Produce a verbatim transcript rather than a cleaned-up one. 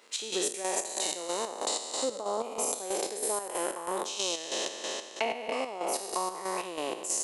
She was dressed to go out. Her bonnet was placed beside her on a chair, and paws were on her hands.